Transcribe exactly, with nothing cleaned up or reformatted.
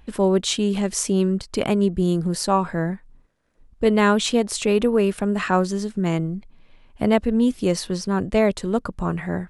before would she have seemed to any being who saw her. But now she had strayed away from the houses of men, and Epimetheus was not there to look upon her.